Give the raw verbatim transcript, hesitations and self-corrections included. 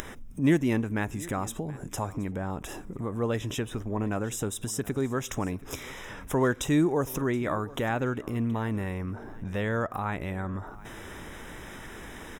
near the end of Matthew's Gospel, talking about relationships with one another. So specifically verse twenty, "For where two or three are gathered in my name, there I am